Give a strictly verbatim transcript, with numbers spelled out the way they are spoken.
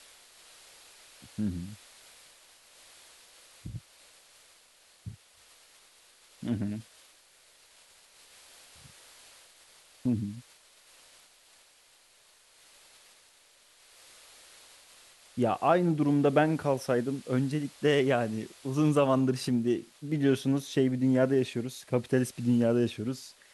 Hı hı. Hı hı. Hı hı. Ya aynı durumda ben kalsaydım öncelikle yani uzun zamandır şimdi biliyorsunuz şey bir dünyada yaşıyoruz. Kapitalist bir dünyada yaşıyoruz.